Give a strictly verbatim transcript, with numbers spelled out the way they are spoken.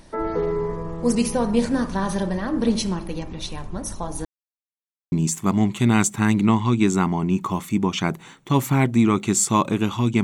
O'zbekiston mehnat vaziri bilan birinchi marta gaplashyapmiz hozir. نیست و ممکن است تنگناهای زمانی کافی باشد تا فردی را که سائقه‌های